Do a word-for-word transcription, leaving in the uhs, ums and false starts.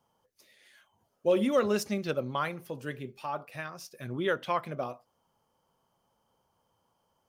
Well, you are listening to the Mindful Drinking Podcast, and we are talking about